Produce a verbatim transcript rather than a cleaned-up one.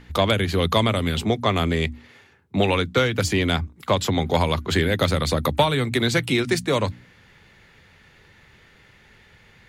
kaverisi oli kameramies mukana, niin mulla oli töitä siinä katsomon kohdalla, kun siinä ekassa erässä aika paljonkin, niin se kiltisti odottaa.